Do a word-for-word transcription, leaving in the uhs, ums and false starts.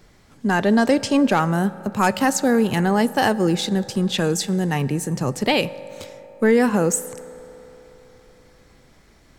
Not Another Teen Drama, a podcast where we analyze the evolution of teen shows from the nineties until today. We're your hosts.